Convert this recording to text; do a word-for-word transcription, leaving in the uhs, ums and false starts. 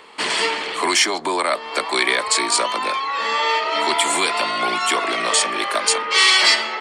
Хрущев был рад такой реакции Запада. Хоть в этом мы утерли нос американцам.